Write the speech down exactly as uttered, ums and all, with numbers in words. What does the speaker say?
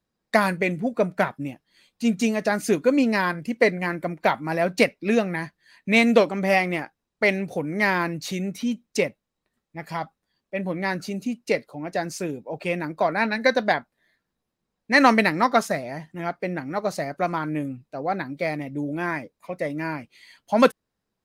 การเป็นผู้กำกับเนี่ยจริงๆอาจารย์สืบก็มีงานที่เป็นงานกำกับมาแล้วเจ็ดเรื่องนะเนนโดดกำแพงเนี่ยเป็นผลงานชิ้นที่เจ็ดนะครับเป็นผลงานชิ้นที่เจ็ดของอาจารย์สืบโอเคหนังก่อนหน้านั้นก็จะแบบแน่นอนเป็นหนังนอกกระแสนะครับเป็นหนังนอกกระแสประมาณหนึ่งแต่ว่าหนังแกเนี่ยดูง่ายเข้าใจง่ายพอมา